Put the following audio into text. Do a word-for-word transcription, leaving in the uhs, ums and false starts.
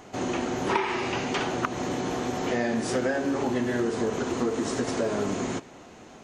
And so then what we're going to do is we're going to put both these sticks down.